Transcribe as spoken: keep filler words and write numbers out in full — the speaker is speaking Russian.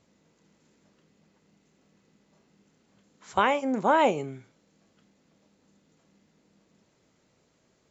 fine whine